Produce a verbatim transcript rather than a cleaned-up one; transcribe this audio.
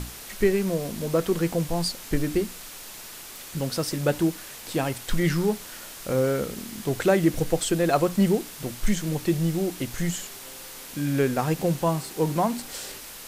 récupérer mon, mon bateau de récompense P V P. Donc ça c'est le bateau qui arrive tous les jours. Euh, donc là il est proportionnel à votre niveau. Donc plus vous montez de niveau et plus le, la récompense augmente.